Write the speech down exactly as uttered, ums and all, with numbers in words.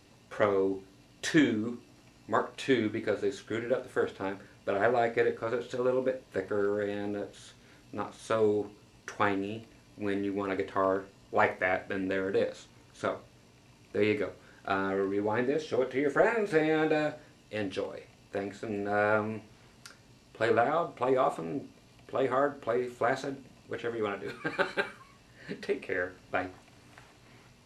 Pro two, Mark two, because they screwed it up the first time, but I like it because it's a little bit thicker and it's not so twangy. When you want a guitar like that, then there it is. So, there you go. Uh, rewind this, show it to your friends, and uh, enjoy. Thanks, and um, play loud, play often, play hard, play flaccid, whichever you want to do. Take care. Bye.